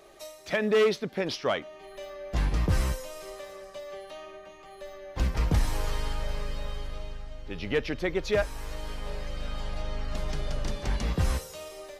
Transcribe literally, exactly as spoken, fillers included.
ten days to pinstripe. Did you get your tickets yet?